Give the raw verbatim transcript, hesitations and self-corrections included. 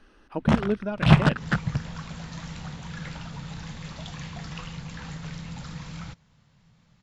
How can it live without a head?